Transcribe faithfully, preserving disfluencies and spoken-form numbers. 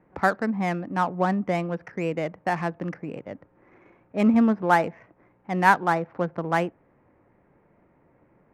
Apart from him, not one thing was created that has been created. In him was life, and that life was the light